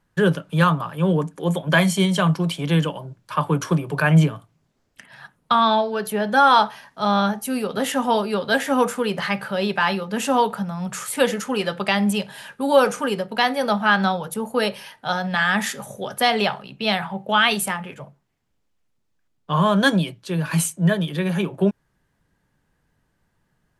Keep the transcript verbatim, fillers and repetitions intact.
是怎么样啊？因为我我总担心像猪蹄这种，它会处理不干净。啊，我觉得，呃，就有的时候，有的时候处理的还可以吧，有的时候可能处确实处理的不干净。如果处理的不干净的话呢，我就会呃拿水火再燎一遍，然后刮一下这种。哦，那你这个还，那你这个还有工。